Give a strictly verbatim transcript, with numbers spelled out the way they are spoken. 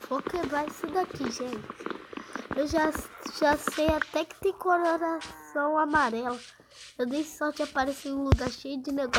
Porque vai isso daqui, gente. Eu já, já sei até que tem coloração amarela. Eu dei sorte de aparecer em um lugar cheio de negócio.